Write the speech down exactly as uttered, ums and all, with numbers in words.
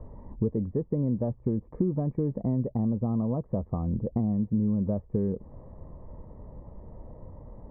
with existing investors True Ventures and Amazon Alexa Fund, and new investor